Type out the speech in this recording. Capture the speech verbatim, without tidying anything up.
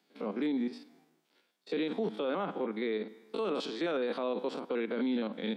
los brindis. Sería injusto además porque toda la sociedad ha dejado cosas por el camino en,